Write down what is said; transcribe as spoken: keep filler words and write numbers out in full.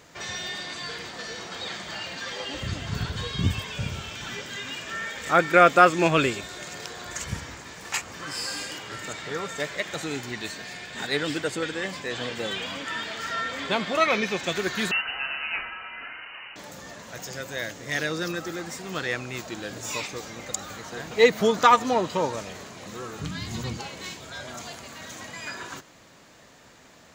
আগ্রা তাজমহলি একটা ছবি হিট হয়েছে আর এরকম দুটা ছবি দেয় পুরোটা নিচে কি আচ্ছা সাথে হেরেও যেমনি তুলে দিচ্ছি তোমার এমনি তুলে দিচ্ছি এই ফুল তাজমহল সহকারে